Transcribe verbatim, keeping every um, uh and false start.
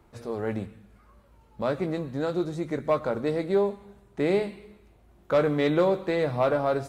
already मतलब कि जिन्हां तो तुसीं किरपा करदे हैगे हो ते कर मेलो ते हर हर